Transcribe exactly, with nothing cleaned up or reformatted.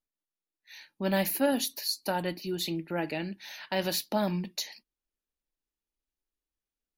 When I first started using Dragon, I was pumped